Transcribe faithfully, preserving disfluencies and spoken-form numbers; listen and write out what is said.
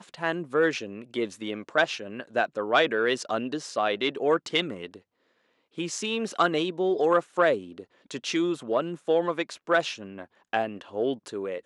left-hand version gives the impression that the writer is undecided or timid. He seems unable or afraid to choose one form of expression and hold to it.